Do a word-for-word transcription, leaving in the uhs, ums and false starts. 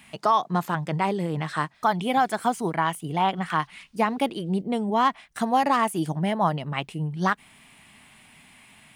ก็มาฟังกันได้เลยนะคะก่อนที่เราจะเข้าสู่ราศีแรกนะคะย้ำกันอีกนิดนึงว่าคำว่าราศีของแม่หมอเนี่ยหมายถึงลัค